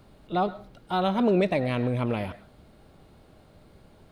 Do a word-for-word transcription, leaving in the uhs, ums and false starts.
แล้วอ่ะแล้วถ้ามึงไม่แต่งงานมึงทำอะไรอ่ะ